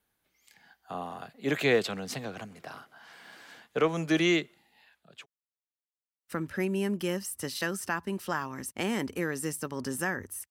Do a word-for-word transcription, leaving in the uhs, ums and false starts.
어, 이렇게 저는 생각을 합니다. 여러분들이 From premium gifts to show-stopping flowers and irresistible desserts,